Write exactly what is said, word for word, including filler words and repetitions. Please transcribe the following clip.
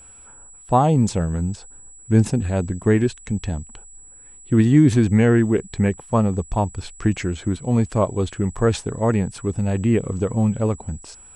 Fine sermons, Vincent had the greatest contempt. He would use his merry wit to make fun of the pompous preachers whose only thought was to impress their audience with an idea of their own eloquence.